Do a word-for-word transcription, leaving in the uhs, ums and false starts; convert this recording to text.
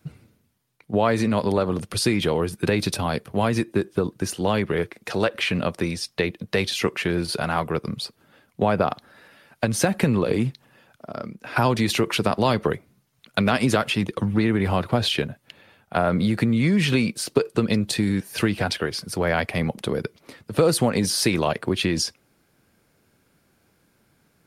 Why is it not the level of the procedure, or is it the data type? Why is it that the, this library, a collection of these data, data structures and algorithms? Why that? And secondly, um, how do you structure that library? And that is actually a really, really hard question. Um, you can usually split them into three categories. It's the way I came up to it. The first one is C-like, which is